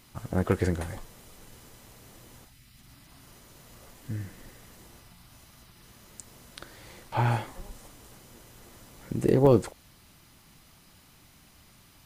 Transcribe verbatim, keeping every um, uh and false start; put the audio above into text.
나는 그렇게 생각해. 음. 아, 근데 이거